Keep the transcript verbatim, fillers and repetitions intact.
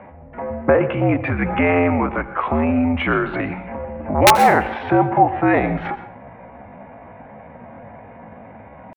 Making it to the game with a clean jersey. Why are simple things